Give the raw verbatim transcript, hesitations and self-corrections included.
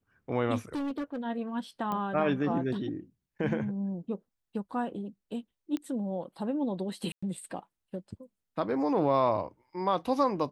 思いますよ。行ってみたくなりました。なはい、ぜひんか、た、ぜひ。うんうん、魚、魚介、え、いつも食べ物どうしてるんですか？ちょっと。食べ物は、まあ、登山だっ